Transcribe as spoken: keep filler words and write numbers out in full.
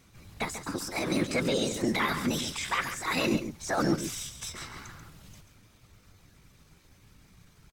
Das auserwählte Wesen darf nicht schwach sein, sonst...